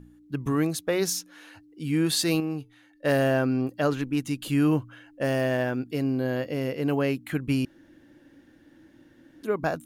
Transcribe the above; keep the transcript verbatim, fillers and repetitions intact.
the brewing space using um, L G B T Q um, in uh, in a way could be either a bad